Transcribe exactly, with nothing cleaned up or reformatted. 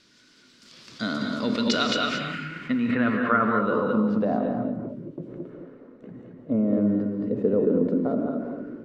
um, opens up, and you can have a parabola that opens down. And if it opens up,